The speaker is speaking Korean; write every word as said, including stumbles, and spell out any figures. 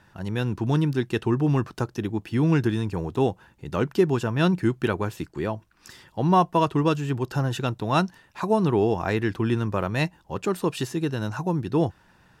아니면 부모님들께 돌봄을 부탁드리고 비용을 드리는 경우도 넓게 보자면 교육비라고 할 수 있고요. 엄마 아빠가 돌봐주지 못하는 시간 동안 학원으로 아이를 돌리는 바람에 어쩔 수 없이 쓰게 되는 학원비도